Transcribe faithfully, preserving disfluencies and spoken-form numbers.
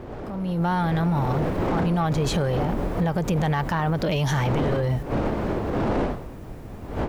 ก็มีบ้างนะหมอตอนนี้นอนเฉยๆแล้วก็จินตนาการว่าตัวเองหายไปเลย